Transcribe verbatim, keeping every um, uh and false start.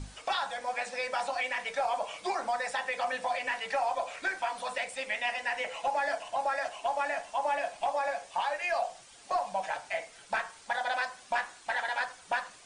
Pas de mauvaise rébation in at the club. Tout le monde est sapé comme il faut in at the club. Les femmes sont sexy, vénère in at the. On va le, on va le, on va le, on va le, on va le. Allez, oh. Bombo clap, eh. Bat, bat, bat, bat, bat, bat, bat, bat, bat.